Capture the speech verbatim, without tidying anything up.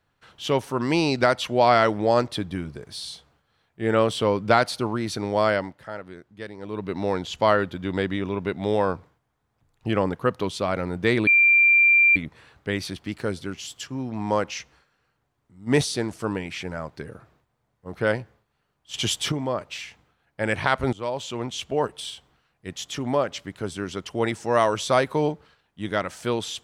So for me, that's why I want to do this. You know, so that's the reason why I'm kind of getting a little bit more inspired to do maybe a little bit more, you know, on the crypto side on a daily basis, because there's too much misinformation out there. Okay? It's just too much. And it happens also in sports. It's too much because there's a twenty-four hour cycle. You got to fill